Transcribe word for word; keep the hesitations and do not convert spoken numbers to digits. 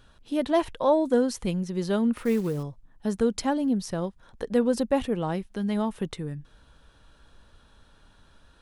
He had left all those things of his own free will, as though telling himself that there was a better life than they offered to him.